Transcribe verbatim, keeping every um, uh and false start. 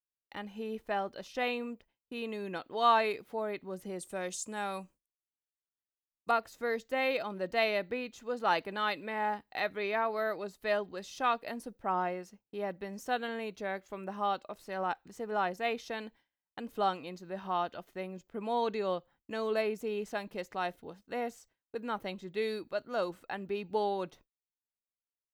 and he felt ashamed, he knew not why, for it was his first snow. Buck's first day on the Daya beach was like a nightmare. Every hour was filled with shock and surprise. He had been suddenly jerked from the heart of civilization and flung into the heart of things primordial. No lazy, sun-kissed life was this, with nothing to do but loaf and be bored.